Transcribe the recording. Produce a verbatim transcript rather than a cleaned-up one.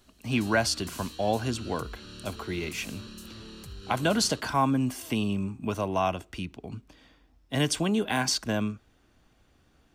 He rested from all his work of creation. I've noticed a common theme with a lot of people, and it's when you ask them,